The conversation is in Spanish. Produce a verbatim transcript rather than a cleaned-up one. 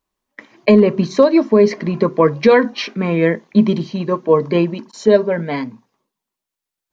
El episodio fue escrito por George Meyer y dirigido por David Silverman.